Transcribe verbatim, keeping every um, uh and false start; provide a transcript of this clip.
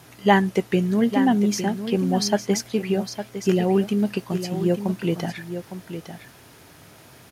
la antepenúltima la misa que Mozart escribió y la última que consiguió completar.